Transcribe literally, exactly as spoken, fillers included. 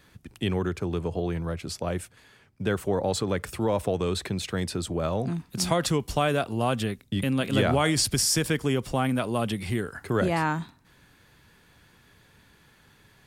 in order to live a holy and righteous life. Therefore, also like threw off all those constraints as well. Mm-hmm. It's hard to apply that logic. You, and like, like yeah. why are you specifically applying that logic here? Correct. Yeah.